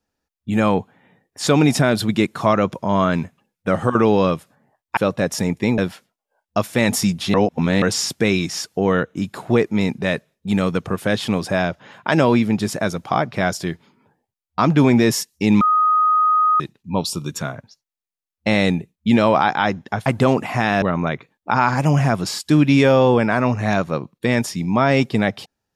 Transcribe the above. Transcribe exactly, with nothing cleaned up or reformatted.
You know, so many times we get caught up on the hurdle of, I felt that same thing, of a fancy gym or a space or equipment that, you know, the professionals have. I know even just as a podcaster, I'm doing this in my most of the times. And, you know, I, I, I don't have where I'm like, I don't have a studio and I don't have a fancy mic and I can't.